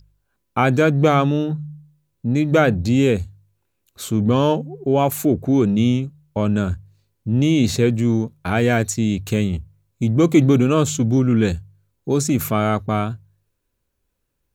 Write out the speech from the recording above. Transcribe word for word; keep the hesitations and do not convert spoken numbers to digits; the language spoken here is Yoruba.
Ajá gbá a mú nígbà díẹ̀ ṣùgbọ́n ó wá fò kúrò ní ọ̀nà ní ìṣẹ́jú àáyá ti ìkẹyìn. Ìgbòkègbodò náà ṣubú lulẹ̀ ó sì farapa.